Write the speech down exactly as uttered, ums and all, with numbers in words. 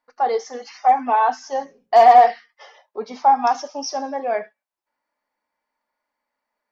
Pareça o de farmácia, é, o de farmácia funciona melhor.